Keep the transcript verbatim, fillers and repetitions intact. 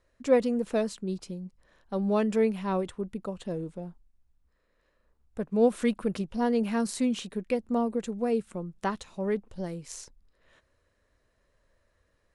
dreading the first meeting and wondering how it would be got over, but more frequently planning how soon she could get Margaret away from that horrid place.